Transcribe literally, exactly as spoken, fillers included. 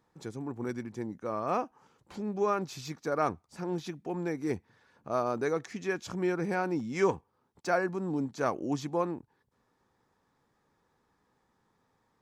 제 선물 보내드릴 테니까 풍부한 지식자랑 상식 뽐내기. 아, 내가 퀴즈에 참여를 해야 하는 이유. 짧은 문자 오십 원